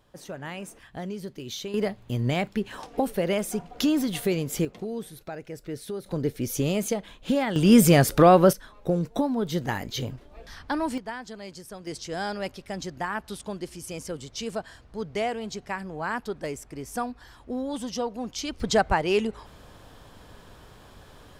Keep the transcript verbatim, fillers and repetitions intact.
Nacionais, Anísio Teixeira, INEP, oferece quinze diferentes recursos para que as pessoas com deficiência realizem as provas com comodidade. A novidade na edição deste ano é que candidatos com deficiência auditiva puderam indicar no ato da inscrição o uso de algum tipo de aparelho